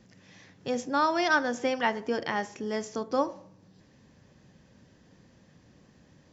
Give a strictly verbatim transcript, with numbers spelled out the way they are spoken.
is Norway on the same latitude as Lesotho